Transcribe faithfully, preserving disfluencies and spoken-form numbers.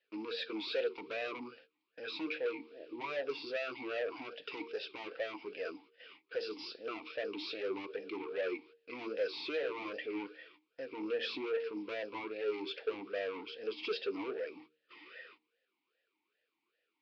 I'm just going to set at the bottom. Essentially, while this is on here, I don't have to take this mark off again, because it's not fun to seal up and get it right. And a seal around here, having this seal from Bob Marley is twelve dollars, and it's just an O-ring.